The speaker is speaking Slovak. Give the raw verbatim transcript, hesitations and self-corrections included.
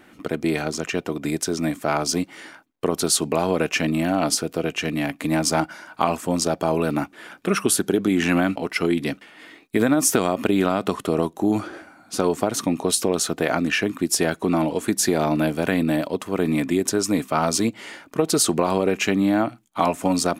prebieha začiatok diecéznej fázy procesu blahorečenia a svetorečenia kňaza Alfonza Paulena. Trošku si priblížime, o čo ide. jedenásteho apríla tohto roku sa vo farskom kostole svätej Anny Šenkviciach konalo oficiálne verejné otvorenie diecéznej fázy procesu blahorečenia Alfonza